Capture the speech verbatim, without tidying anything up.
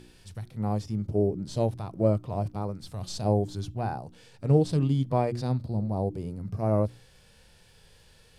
to recognise the importance of that work-life balance for ourselves as well, and also lead by example on well-being and prioritize